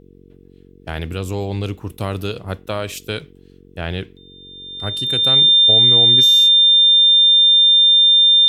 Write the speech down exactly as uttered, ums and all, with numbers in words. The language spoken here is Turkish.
Yani biraz o onları kurtardı. Hatta işte yani hakikaten on ve on bir